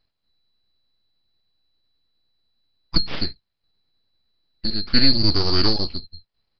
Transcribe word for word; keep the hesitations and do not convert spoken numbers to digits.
그치? 이게 드립으로다가 내려가지고